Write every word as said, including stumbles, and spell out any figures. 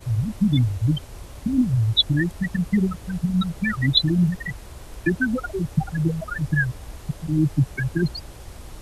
Scrape the computer up very soon. This is what I was trying to realize that it's suspicious.